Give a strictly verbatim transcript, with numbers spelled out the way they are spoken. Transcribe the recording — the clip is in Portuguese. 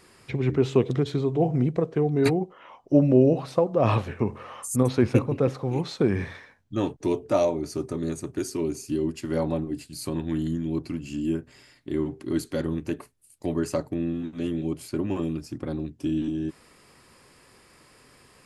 Tipo de pessoa que precisa dormir para ter o meu humor saudável. Não sei se acontece com você. Não, total, eu sou também essa pessoa. Se eu tiver uma noite de sono ruim no outro dia, eu, eu espero não ter que conversar com nenhum outro ser humano, assim, para não ter